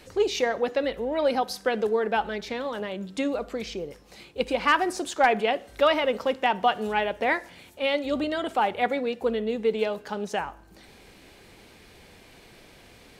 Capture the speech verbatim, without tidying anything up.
Please share it with them. It really helps spread the word about my channel, and I do appreciate it. If you haven't subscribed yet, go ahead and click that button right up there, and you'll be notified every week when a new video comes out.